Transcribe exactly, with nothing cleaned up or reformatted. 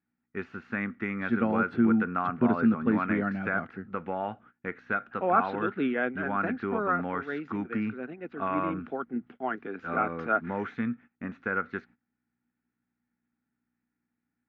It's the same thing as it was to, with the non-volleys. You want to accept the ball, accept the oh, power. Oh, absolutely. And, you and want to do for, a more scoopy this, I think it's a really um, important point is uh, that uh, motion instead of just